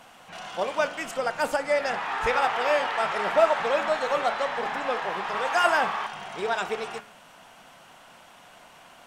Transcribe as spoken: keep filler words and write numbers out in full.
Con un buen pitch con la casa llena, se van a poner en el juego, pero hoy no llegó el batón por turno al conjunto de Bengala. Iban a finiquitar.